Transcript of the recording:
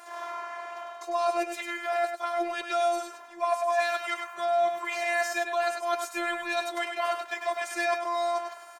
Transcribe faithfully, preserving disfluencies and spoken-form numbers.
Quality red car windows. You also have your control, free hand, simple as on the steering wheel to where you don't have to think of yourself.